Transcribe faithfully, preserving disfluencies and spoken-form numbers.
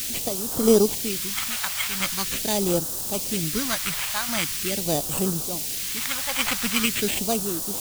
Представители русскоязычной общины в Австралии. Каким было их самое первое жилье? Если вы хотите поделиться своей